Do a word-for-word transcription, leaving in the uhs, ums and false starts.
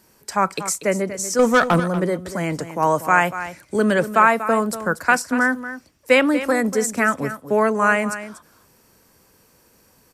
Talk extended Silver Unlimited plan to qualify. Limit of five phones per customer. Family plan discount with four lines.